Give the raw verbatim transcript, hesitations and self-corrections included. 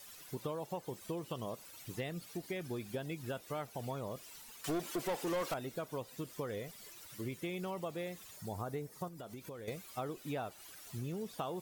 সোতৰশ সত্তৰ চনত জেমছ কুকে বৈজ্ঞানিক যাত্ৰাৰ সময়ত পূব উপকূলৰ তালিকা প্ৰস্তুত কৰে, ব্ৰিটেইনৰ বাবে মহাদেশখন দাবী কৰে আৰু ইয়াক নিউ চাউথ